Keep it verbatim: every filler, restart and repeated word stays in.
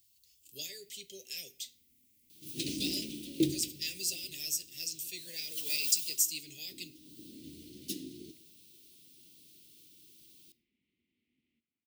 Why are people out? Well, because Amazon hasn't hasn't figured out a way to get Stephen Hawking